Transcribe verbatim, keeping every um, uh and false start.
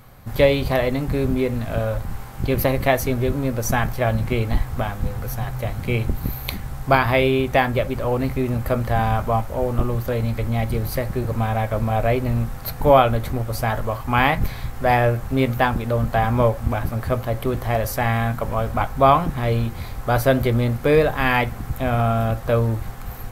chơi khai lại nó cứ miền chiều sai khai xem việc miền bờ sạt chào những kỳ nè bà miền bờ sạt chào kỳ bà hay tam dạp video này cứ cầm thà bọc ô nó luôn xây nên cả nhà chiều xe cứ cầm ra cầm mà đấy nên squall nó chung một bờ sạt bọc máy và miền tam bị đồn ta một bà sản khâm thay chui thay là xa cầm oi bạc bóng hay bà sân chỉ miền pê là ai từ